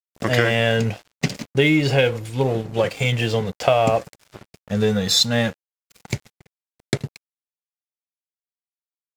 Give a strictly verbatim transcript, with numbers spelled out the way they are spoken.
Okay. And these have little like hinges on the top, and then they snap